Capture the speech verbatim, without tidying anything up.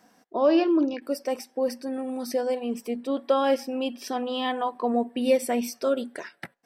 Hoy el muñeco está expuesto en un museo del Instituto Smithsoniano como pieza histórica.